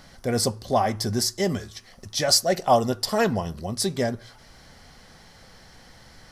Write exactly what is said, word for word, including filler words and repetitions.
that is applied to this image, just like out in the timeline. Once again,